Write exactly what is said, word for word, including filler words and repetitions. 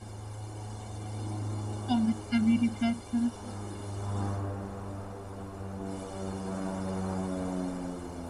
Come devi riflettere?